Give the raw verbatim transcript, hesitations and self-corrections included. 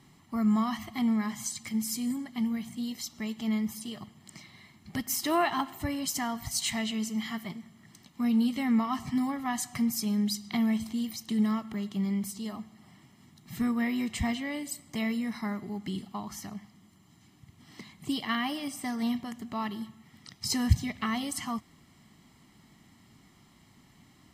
where moth and rust consume and where thieves break in and steal. But store up for yourselves treasures in heaven, where neither moth nor rust consumes and where thieves do not break in and steal. For where your treasure is, there your heart will be also. The eye is the lamp of the body, so if your eye is healthy,